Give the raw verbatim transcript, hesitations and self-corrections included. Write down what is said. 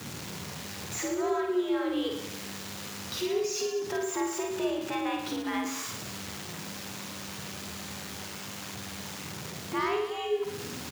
都合により休診とさせていただきます。大変